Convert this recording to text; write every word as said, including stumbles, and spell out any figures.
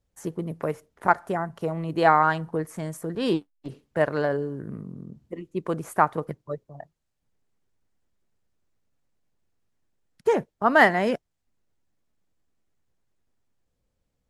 Sì, quindi puoi farti anche un'idea in quel senso lì per, l- per il tipo di statua che puoi fare. Sì, va bene, io-